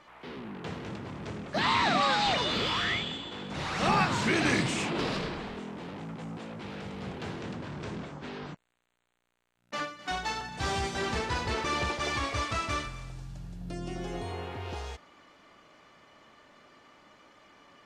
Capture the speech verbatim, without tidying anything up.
Finish!